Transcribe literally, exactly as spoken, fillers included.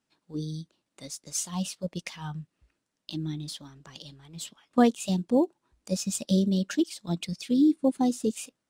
we the, the size will become n minus one by n minus one. For example, this is A matrix one, two, three, four, five, six,